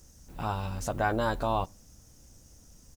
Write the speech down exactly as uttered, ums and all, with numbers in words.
สัปดาห์หน้าก็